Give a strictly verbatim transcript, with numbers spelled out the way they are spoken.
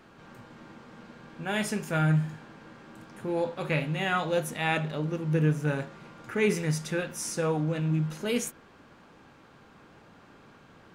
Nice and fun. Cool. Okay, now let's add a little bit of uh, craziness to it. So when we place